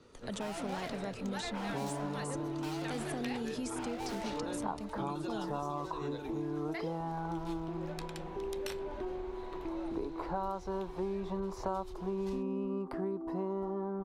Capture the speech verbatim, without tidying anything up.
A joyful light of recognition went through Silas. Then suddenly he stooped and picked up something from the floor. Talk with you again, because a vision softly creeping